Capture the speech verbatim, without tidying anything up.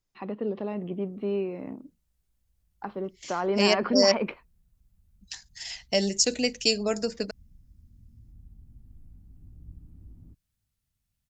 الحاجات اللي طلعت جديد دي قفلت هي علينا كل حاجة. الشوكليت كيك برضو بتبقى